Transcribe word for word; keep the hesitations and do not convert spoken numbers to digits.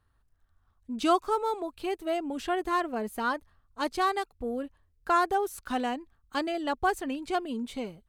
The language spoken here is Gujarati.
જોખમો મુખ્યત્વે મુશળધાર વરસાદ, અચાનક પૂર, કાદવસ્ખલન અને લપસણી જમીન છે.